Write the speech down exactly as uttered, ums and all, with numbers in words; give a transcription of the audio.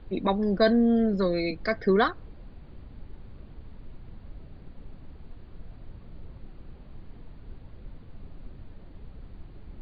bị bong gân rồi các thứ lắm.